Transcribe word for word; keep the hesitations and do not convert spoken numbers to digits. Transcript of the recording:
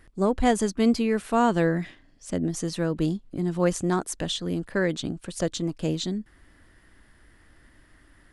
"Lopez has been to your father," said Missus Roby, in a voice not specially encouraging for such an occasion.